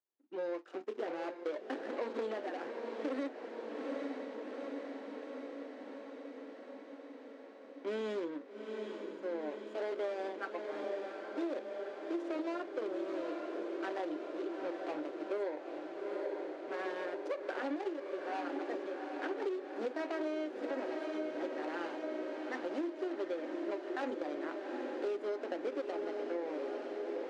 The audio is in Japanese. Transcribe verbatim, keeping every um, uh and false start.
もう完璧やなって思いながらうん、そう、それでなんかこうで、でその後にアナ雪乗ったんだけど、まあちょっとアナ雪が私あんまりネタバレするのが好きじゃないから、なんか YouTube で乗ったみたいな映像とか出てたんだけど、